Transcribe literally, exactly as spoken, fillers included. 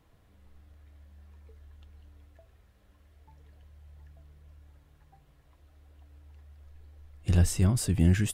Et la séance vient juste